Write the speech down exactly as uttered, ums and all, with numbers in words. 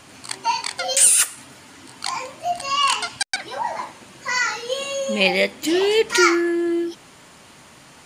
मेरा टूटू